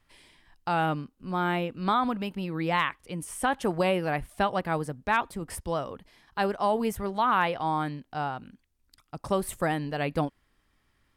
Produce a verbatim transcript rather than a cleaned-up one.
Um, my mom would make me react in such a way that I felt like I was about to explode. I would always rely on um, a close friend that I don't